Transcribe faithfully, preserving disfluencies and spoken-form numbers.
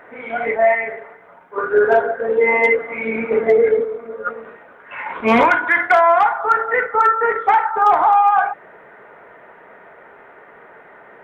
है कुदरत लेती है मुझको कुछ कुछ शक हो